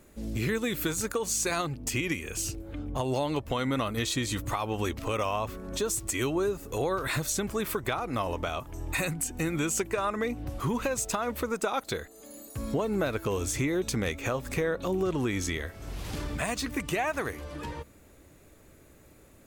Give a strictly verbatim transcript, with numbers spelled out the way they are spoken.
Yearly physicals sound tedious. A long appointment on issues you've probably put off, just deal with, or have simply forgotten all about. And in this economy, who has time for the doctor? One Medical is here to make healthcare a little easier. Magic the Gathering!